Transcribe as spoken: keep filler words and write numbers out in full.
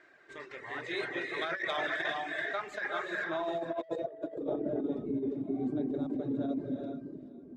हमारे गांव में कम से कम ग्राम पंचायत